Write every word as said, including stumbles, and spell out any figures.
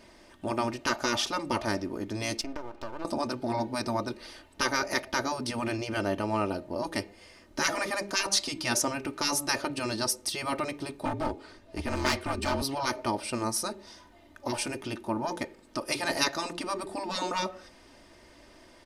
মোটামুটি টাকা আসলাম পাঠায় দিব, এটা নিয়ে চিন্তা করতে হবে না। তোমাদের পলক ভাই তোমাদের টাকা এক টাকাও জীবনে নিবে না, এটা মনে রাখবো। ওকে, তো এখন এখানে কাজ কি কি আছে আমরা একটু কাজ দেখার জন্য জাস্ট থ্রি বাটনে ক্লিক করব। এখানে মাইক্রো জবস বলে একটা অপশন আছে, অপশনে ক্লিক করব। ওকে, তো এখানে অ্যাকাউন্ট কিভাবে খুলবো আমরা,